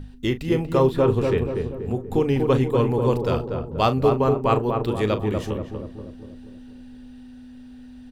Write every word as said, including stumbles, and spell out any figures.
ATM কাউসার হোসেন, মুখ্য নির্বাহী কর্মকর্তা, বান্দরবান পার্বত্য জেলা পরিষদ।